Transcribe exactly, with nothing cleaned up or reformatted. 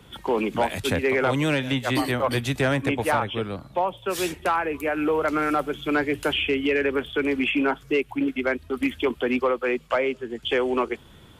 Berlusconi, posso Beh, certo. dire che la ognuno è legittim- legittimamente può piace. fare quello. Posso pensare che allora non è una persona che sa scegliere le persone vicino a sé, quindi diventa un rischio, un pericolo per il paese se c'è uno che